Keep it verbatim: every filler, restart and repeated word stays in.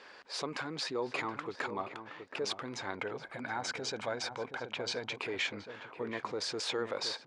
Sometimes the old count would come up, kiss Prince Andrew, and ask his advice about Petya's education or Nicholas's service.